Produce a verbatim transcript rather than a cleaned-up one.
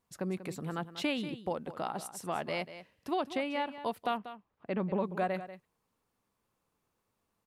ganska mycket sådana här tjej-podcasts var det två tjejer, ofta är de bloggare,